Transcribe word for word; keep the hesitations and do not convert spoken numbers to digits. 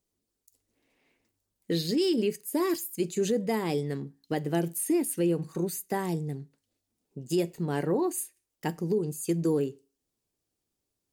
Жили в царстве чужедальном, во дворце своем хрустальном, Дед Мороз, как лунь седой,